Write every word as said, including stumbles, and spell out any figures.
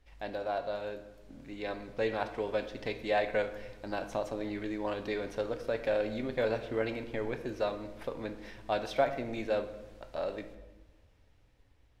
and uh, that uh, the um, Blade Master will eventually take the aggro, and that's not something you really want to do. And so it looks like uh, Yumiko is actually running in here with his um, footman, uh, distracting these uh, uh, the